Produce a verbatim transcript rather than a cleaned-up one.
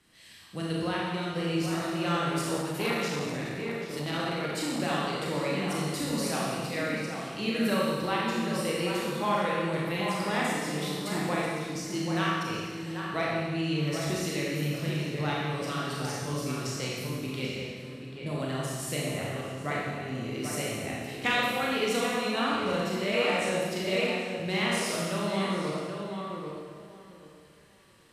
When the black young ladies learned the honors over their children, so now there are two valedictorians and two salutaries, even though the black children say they took harder and more advanced classes, which the two white students did not take. Right-wing media has twisted everything, claiming the black girls' honors was supposed to be a mistake from the beginning. No one else is saying that, but right-wing media is saying that. California is opening up, but today, as of today, masks are no longer